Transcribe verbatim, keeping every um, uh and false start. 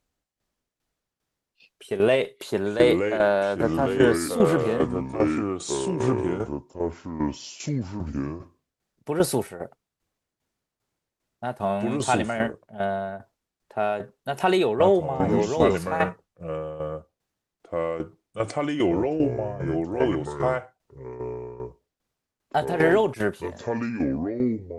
品类品类，呃，它它是速食品，它是速食品，它是速食品，不是速食。那等它里面，呃，它那它里有肉吗？有肉有菜。呃，它那它里有肉吗？有肉有菜。呃，啊，它是肉制品。它里有肉吗？